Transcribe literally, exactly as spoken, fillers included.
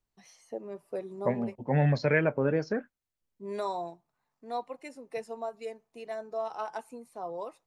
Ay, se me fue el ¿Cómo, nombre. cómo mozzarella podría ser? No, no porque es un queso más bien tirando a, a- a sin sabor.